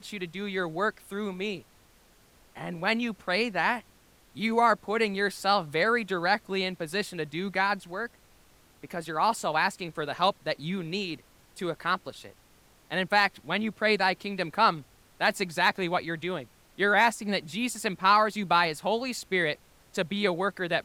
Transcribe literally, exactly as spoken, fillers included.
you to do your work through me. And when you pray that, you are putting yourself very directly in position to do God's work, because you're also asking for the help that you need to accomplish it. And in fact, when you pray thy kingdom come, that's exactly what you're doing. You're asking that Jesus empowers you by his Holy Spirit to be a worker that